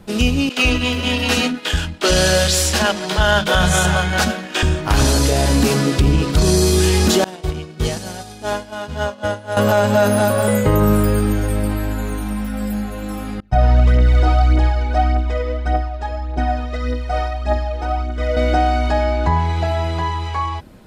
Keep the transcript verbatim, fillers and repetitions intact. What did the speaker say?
ingin bersama agar mimpiku jadi nyata.